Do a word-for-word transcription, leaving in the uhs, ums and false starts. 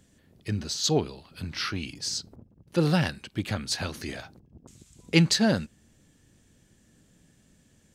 in the soil and trees. The land becomes healthier. In turn,